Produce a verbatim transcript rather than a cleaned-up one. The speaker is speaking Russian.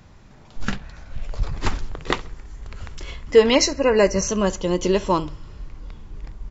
ты умеешь отправлять смски на телефон?